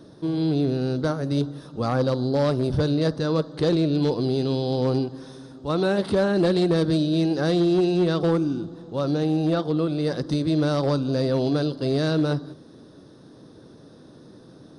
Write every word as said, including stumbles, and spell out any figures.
من بعده وعلى الله فليتوكل المؤمنون وما كان لنبي أن يغل ومن يغل يأت بما غل يوم القيامة